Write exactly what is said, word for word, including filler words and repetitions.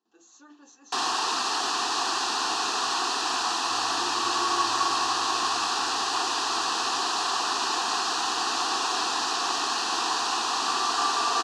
The surface is...